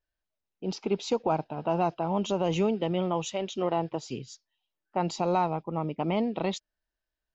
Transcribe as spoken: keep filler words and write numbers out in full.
Inscripció quarta, de data onze de juny de mil nou-cents noranta-sis, cancel·lada econòmicament, resta